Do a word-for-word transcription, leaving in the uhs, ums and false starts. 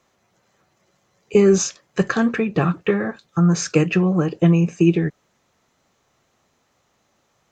Is The Country Doctor on the schedule at any theatre?